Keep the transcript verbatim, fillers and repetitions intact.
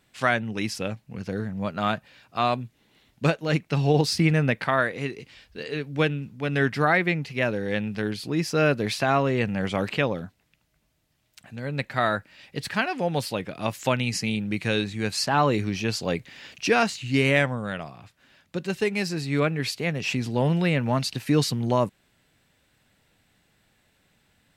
friend Lisa with her and whatnot. Um, but like the whole scene in the car, it, it, when when they're driving together, and there's Lisa, there's Sally, and there's our killer, and they're in the car, it's kind of almost like a funny scene because you have Sally who's just like just yammering off. But the thing is, is you understand it. She's lonely and wants to feel some love.